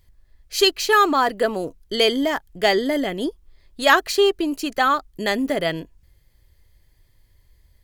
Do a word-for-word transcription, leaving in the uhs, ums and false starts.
శిక్షామార్గము Lella గల్లలని యాక్షేపించితా నందఱన్